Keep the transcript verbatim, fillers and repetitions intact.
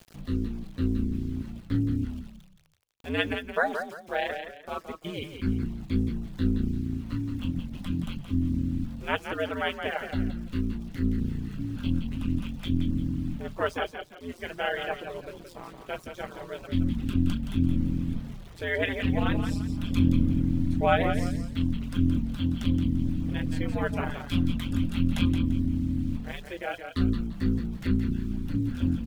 And then the first fret of the E. And that's the rhythm right there. And of course, that's, he's going to vary it up a little bit in the song. That's the general rhythm. So you're hitting it once, twice, and then two more times. Right? So you got